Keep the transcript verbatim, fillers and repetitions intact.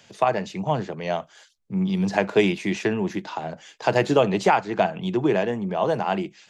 发展情况是什么样，你们才可以去深入去谈，他才知道你的价值感，你的未来的你瞄在哪里，